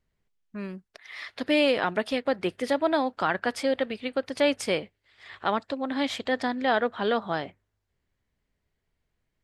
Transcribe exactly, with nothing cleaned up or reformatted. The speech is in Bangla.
হুম। তবে আমরা কি একবার দেখতে যাব না ও কার কাছে ওটা বিক্রি করতে চাইছে? আমার তো মনে হয় সেটা জানলে আরো ভালো হয়।